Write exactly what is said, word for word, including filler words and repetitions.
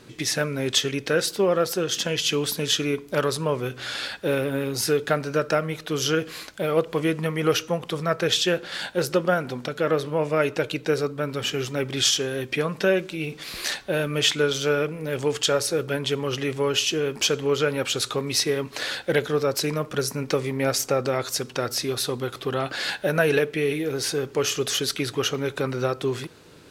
pisemnej, czyli testu, oraz też części ustnej, czyli rozmowy z kandydatami, którzy odpowiednią ilość punktów na teście zdobędą. Taka rozmowa i taki test odbędą się już w najbliższy piątek i myślę, że wówczas będzie możliwość przedłożenia przez komisję rekrutacyjną prezydentowi miasta do akceptacji osoby, która najlepiej spośród wszystkich zgłoszonych kandydatów